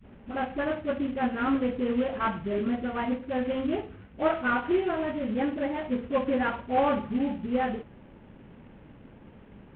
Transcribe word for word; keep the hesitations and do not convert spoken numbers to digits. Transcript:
मतलब सरस्वती का नाम लेते हुए आप जल में प्रवाहित कर देंगे और आखिरी वाला जो यंत्र है उसको फिर आप और धूप दिया